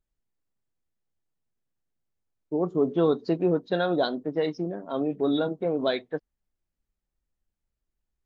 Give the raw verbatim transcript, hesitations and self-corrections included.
তোর সহ্য হচ্ছে কি হচ্ছে না আমি জানতে চাইছি না, আমি বললাম কি আমি বাইকটা